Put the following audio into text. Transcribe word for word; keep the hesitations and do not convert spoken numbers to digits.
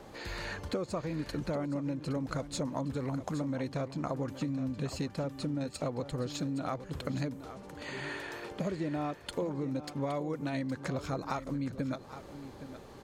توصخين تنتاوين وننتلوم كابتسم أمزلهم كل مريتات أبورجين دسيتات مصابو ترسن أبلط أنهب دحر زينا طوب مطباو ناي مكلخال عقمي بمع